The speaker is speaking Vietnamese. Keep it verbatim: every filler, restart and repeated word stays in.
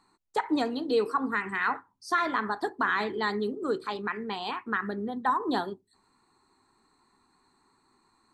Chấp nhận những điều không hoàn hảo, sai lầm và thất bại là những người thầy mạnh mẽ mà mình nên đón nhận.